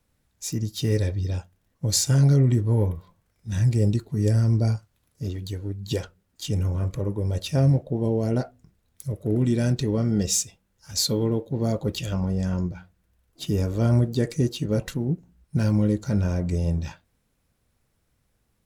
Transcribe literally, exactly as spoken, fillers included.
sirikyerabira. Osanga luliba olwo nange ndi kuyamba eyo gye bujja. Kino Wampologoma kyamukuba wala okuwulira nti wammese asobola okubaako kyamuyamba. Kyeyava amuggyako ekibatu n'amuleka n'agenda.